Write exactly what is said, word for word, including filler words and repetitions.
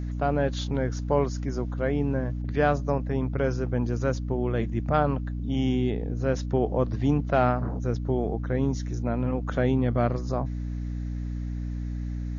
tanecznych z Polski, z Ukrainy. Gwiazdą tej imprezy będzie zespół Lady Punk i zespół od Winta, zespół ukraiński, znany na Ukrainie bardzo.